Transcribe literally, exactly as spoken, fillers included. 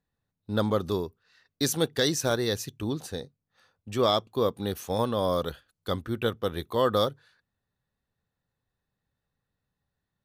number دو، اس میں کئی سارے ایسے ٹولز ہیں جو آپ کو اپنے فون اور کمپیوٹر پر ریکارڈ اور